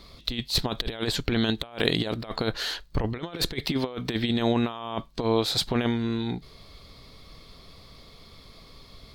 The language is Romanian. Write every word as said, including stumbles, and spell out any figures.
plătiți materiale suplimentare, iar dacă problema respectivă devine una, să spunem,